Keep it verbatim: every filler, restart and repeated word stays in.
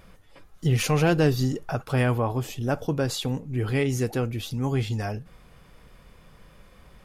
Il changea d'avis après avoir reçu l'approbation du réalisateur du film original.